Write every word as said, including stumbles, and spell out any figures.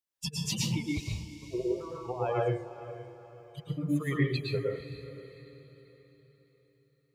to teach the word of life, given freely to them.